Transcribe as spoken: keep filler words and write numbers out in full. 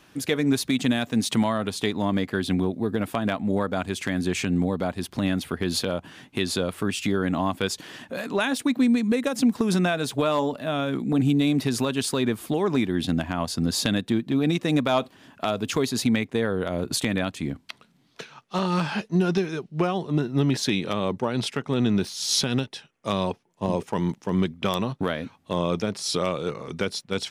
He's giving the speech in Athens tomorrow to state lawmakers, and we'll, we're going to find out more about his transition, more about his plans for his uh, his uh, first year in office. Uh, last week, we may got some clues in that as well uh, when he named his legislative floor leaders in the House and the Senate. Do, do anything about uh, the choices he make there uh, stand out to you? Uh, no, well, let me see. Uh, Brian Strickland in the Senate uh, uh, from from McDonough. Right. Uh, that's uh, that's that's